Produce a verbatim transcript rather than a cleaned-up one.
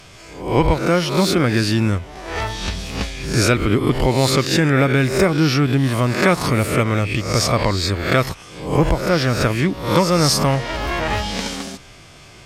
Reportage dans ce magazine. Les Alpes de Haute-Provence obtiennent le label Terre de Jeux deux mille vingt-quatre. La flamme olympique passera par le zéro quatre. Reportage et interview dans un instant.